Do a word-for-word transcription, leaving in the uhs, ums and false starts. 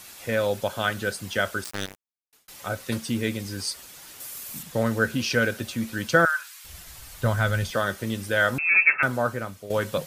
Hill behind Justin Jefferson. I think T. Higgins is going where he should at the two three turn. Don't have any strong opinions there. I'm going to mark it on Boyd, but